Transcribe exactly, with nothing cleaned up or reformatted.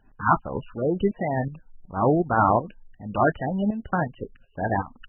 Athos waved his hand, Raoul bowed, and D'Artagnan and Planchet set out.